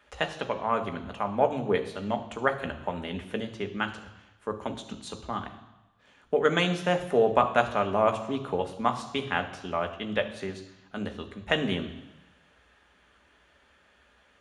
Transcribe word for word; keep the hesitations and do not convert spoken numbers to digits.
Test upon argument that our modern wits are not to reckon upon the infinity of matter for a constant supply. What remains therefore but that our last recourse must be had to large indexes and little compendium.